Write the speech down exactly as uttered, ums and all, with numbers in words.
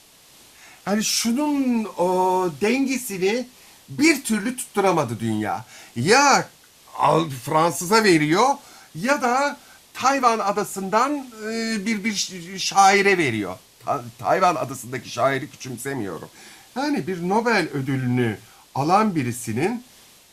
Hani şunun o dengesini bir türlü tutturamadı dünya. Ya Fransız'a veriyor ya da Tayvan adasından bir bir şaire veriyor. Tayvan adasındaki şairi küçümsemiyorum. Yani bir Nobel ödülünü alan birisinin